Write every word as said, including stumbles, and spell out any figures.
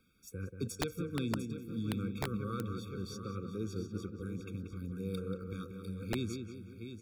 It's definitely, you know, Kevin Rogers first started, there's a, there's a brand campaign there about, you know, his, his